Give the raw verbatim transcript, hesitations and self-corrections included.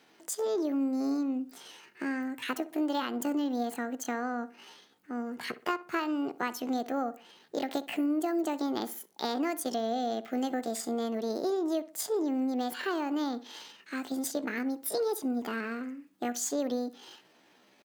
칠육님, 아, 가족분들의 안전을 위해서, 그쵸? 어, 답답한 와중에도 이렇게 긍정적인 에스, 에너지를 보내고 계시는 우리 일육칠육님의 사연에 아, 괜시 마음이 찡해집니다. 역시 우리